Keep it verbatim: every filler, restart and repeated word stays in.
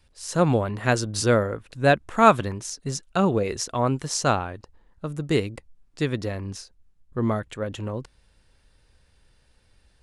Someone has observed that Providence is always on the side of the big dividends, remarked Reginald.